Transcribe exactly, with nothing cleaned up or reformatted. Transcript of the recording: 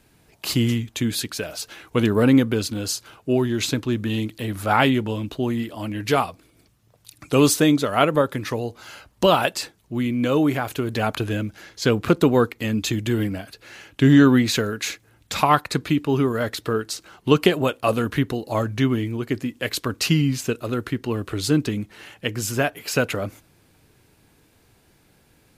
key to success, whether you're running a business or you're simply being a valuable employee on your job. Those things are out of our control, but we know we have to adapt to them. So put the work into doing that. Do your research. Talk to people who are experts. Look at what other people are doing. Look at the expertise that other people are presenting, et cetera.